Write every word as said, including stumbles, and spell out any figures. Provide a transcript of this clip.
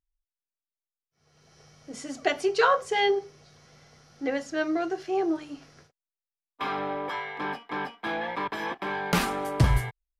This is Betsy Johnson, newest member of the family.